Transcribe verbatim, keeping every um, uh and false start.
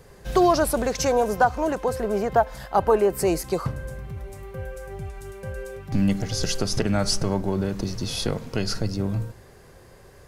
тоже с облегчением вздохнули после визита полицейских. Мне кажется, что с тринадцатого года это здесь все происходило.